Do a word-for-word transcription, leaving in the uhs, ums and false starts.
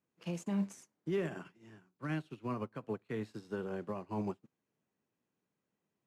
Case notes? Yeah, yeah. Brant's was one of a couple of cases that I brought home with me.